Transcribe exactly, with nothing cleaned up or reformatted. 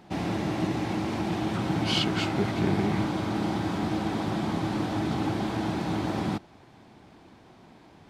six fifty.